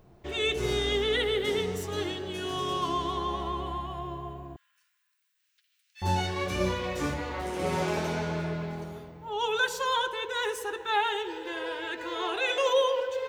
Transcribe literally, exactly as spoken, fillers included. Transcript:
Lasciate d'esser belle, care luci,